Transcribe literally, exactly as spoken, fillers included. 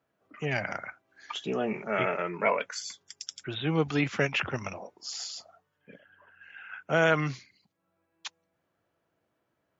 Yeah. Stealing um, relics. Presumably French criminals. Yeah. Um.